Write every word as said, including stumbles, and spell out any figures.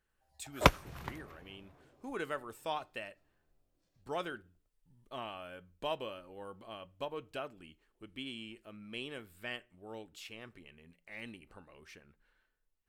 to his career. I mean, who would have ever thought that brother uh, Bubba or uh, Bubba Dudley would be a main event world champion in any promotion?